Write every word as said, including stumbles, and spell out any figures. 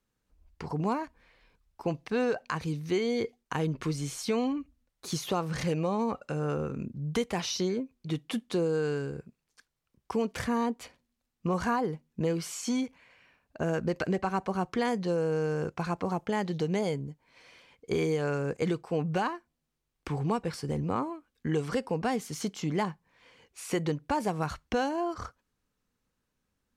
pour moi, qu'on peut arriver à une position qui soit vraiment euh, détachée de toute euh, contrainte morale, mais aussi euh, mais, mais par rapport à plein de par rapport à plein de domaines. Et, euh, et le combat, pour moi personnellement, le vrai combat, il se situe là. C'est de ne pas avoir peur